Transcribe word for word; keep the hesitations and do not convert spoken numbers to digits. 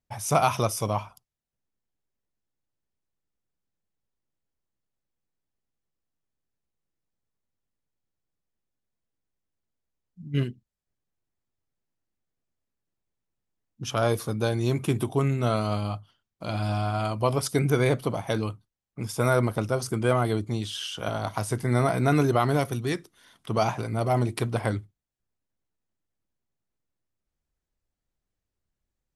بحسها احلى الصراحه. مم. مش عارف صدقني، يمكن تكون آه آه بره اسكندريه بتبقى حلوه، بس انا لما اكلتها في اسكندريه ما عجبتنيش. آه حسيت ان انا ان انا اللي بعملها في البيت بتبقى احلى، ان انا بعمل الكبده حلو.